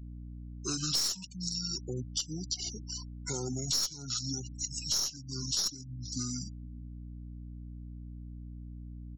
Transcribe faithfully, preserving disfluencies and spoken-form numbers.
Elle est soutenue, entre autres, par l'ancien joueur professionnel Sunday.